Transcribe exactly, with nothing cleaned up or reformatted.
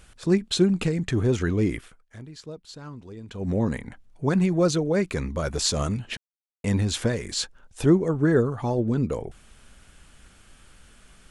Sleep soon came to his relief, and he slept soundly until morning, when he was awakened by the sun in his face through a rear hall window.